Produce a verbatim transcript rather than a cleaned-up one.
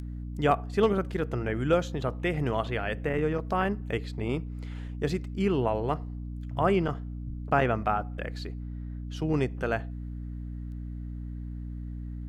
Ja silloin kun sä oot kirjoittanut ne ylös, niin sä oot tehnyt asiaa eteen jo jotain, eiks niin? Ja sit illalla, aina päivän päätteeksi, suunnittele